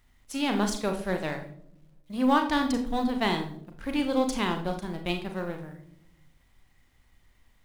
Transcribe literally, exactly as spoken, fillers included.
See, I must go further. And he walked on to Pont-Aven, a pretty little town built on the bank of a river.